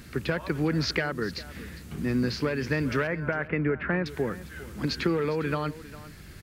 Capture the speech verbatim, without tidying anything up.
protective wooden scabbards. And the sled is then dragged back into a transport. Once two are loaded on,